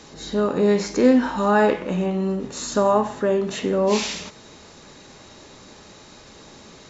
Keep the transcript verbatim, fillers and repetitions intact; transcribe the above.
So a still hot and soft French loaf